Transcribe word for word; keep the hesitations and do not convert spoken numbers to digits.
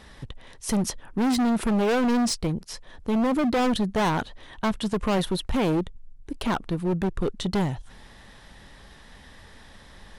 since, reasoning from their own instincts, they never doubted that, after the price was paid, the captive would be put to death.